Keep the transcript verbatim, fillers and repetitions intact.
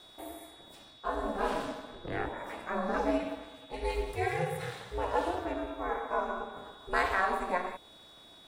Yeah. I love it. And then here's my other favorite part of my house again.